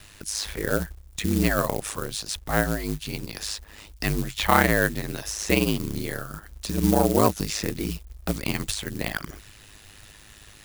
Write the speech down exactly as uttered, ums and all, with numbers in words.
sphere, too narrow for his aspiring genius, and retired in the same year to the more wealthy city of Amsterdam.